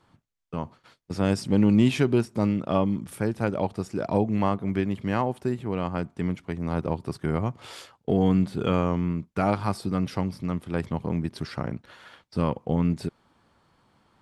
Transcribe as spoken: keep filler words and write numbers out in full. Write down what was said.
So. Das heißt, wenn du Nische bist, dann ähm, fällt halt auch das Augenmerk ein wenig mehr auf dich oder halt dementsprechend halt auch das Gehör. Und ähm, da hast du dann Chancen, dann vielleicht noch irgendwie zu scheinen. So, und